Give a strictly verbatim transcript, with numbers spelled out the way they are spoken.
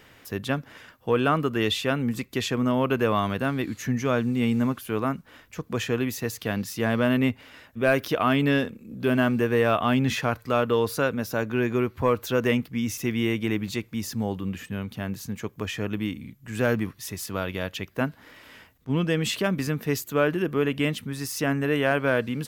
bahsedeceğim. Hollanda'da yaşayan, müzik yaşamına orada devam eden ve üçüncü albümünü yayınlamak üzere olan çok başarılı bir ses kendisi. Yani ben hani belki aynı dönemde veya aynı şartlarda olsa mesela Gregory Porter'a denk bir seviyeye gelebilecek bir isim olduğunu düşünüyorum kendisinin. Çok başarılı bir, güzel bir sesi var gerçekten. Bunu demişken bizim festivalde de böyle genç müzisyenlere yer verdiğimiz